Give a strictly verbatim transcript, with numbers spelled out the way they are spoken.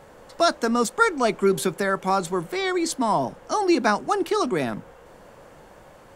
But the most bird-like groups of theropods were very small, only about one kilogram.